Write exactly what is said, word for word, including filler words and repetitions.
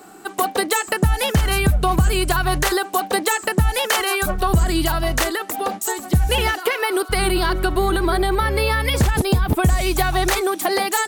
ਪੁੱਤ ਜੱਟ ਦਾ ਨੀ ਮੇਰੇ ਉੱਤੋਂ ਵਾਰੀ ਜਾਵੇ ਦਿਲ ਪੁੱਤ ਜੱਟ ਦਾ ਨੀ ਮੇਰੇ ਉੱਤੋਂ ਵਾਰੀ ਜਾਵੇ ਦਿਲ ਪੁੱਤ ਨੀ ਆਖੇ ਮੈਨੂੰ ਤੇਰੀਆਂ ਕਬੂਲ ਮਨ ਮਾਨੀਆਂ ਨਿਸ਼ਾਨੀਆਂ ਫੜਾਈ ਜਾਵੇ ਮੈਨੂੰ ਛੱਲੇਗਾ